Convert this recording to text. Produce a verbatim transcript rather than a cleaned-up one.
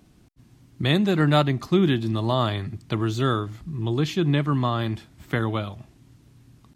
Men that are not included in the line, the reserve, militia never mind, farewell.